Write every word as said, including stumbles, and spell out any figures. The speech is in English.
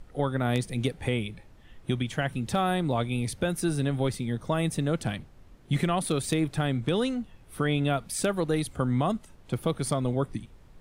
organized, and get paid. You'll be tracking time, logging expenses, and invoicing your clients in no time. You can also save time billing, freeing up several days per month to focus on the work that